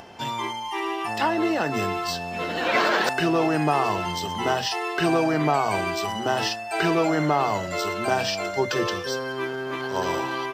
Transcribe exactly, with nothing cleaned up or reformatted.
Tiny onions. Pillowy mounds of mashed, pillowy mounds of mashed, pillowy mounds of mashed potatoes. Oh.